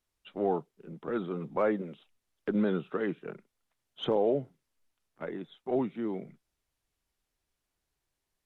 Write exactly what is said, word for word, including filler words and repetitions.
for in President Biden's administration. So I suppose you